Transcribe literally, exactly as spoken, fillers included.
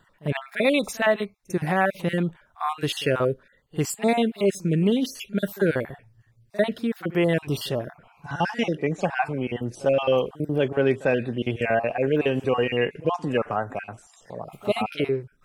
and I'm very excited to have him on the show. His name is Manish Mathur. Thank you for being on the show. Hi, thanks for having me. I'm so I'm like really excited to be here. I, I really enjoy your both of your podcasts. Thank you.